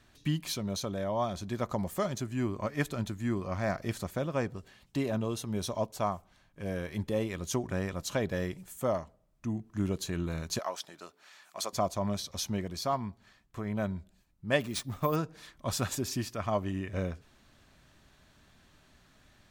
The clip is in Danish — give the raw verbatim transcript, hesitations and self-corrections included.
speak, som jeg så laver, altså det, der kommer før interviewet og efter interviewet og her efter falderebet, det er noget, som jeg så optager øh, en dag eller to dage eller tre dage, før du lytter til, øh, til afsnittet. Og så tager Thomas og smækker det sammen på en eller anden magisk måde, og så til sidst, der har vi... Øh,